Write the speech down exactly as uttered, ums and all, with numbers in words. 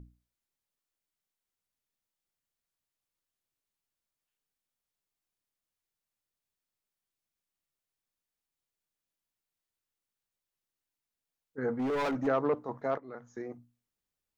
Eh, vio al diablo tocarla, sí.